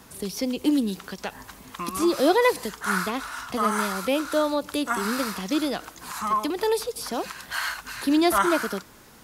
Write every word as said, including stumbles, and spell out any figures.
と一緒に海に行くこと。別に泳がなくたっていいんだ。ただね、お弁当を持って行ってみんなで食べるの。とっても楽しいでしょ。君の好きなこと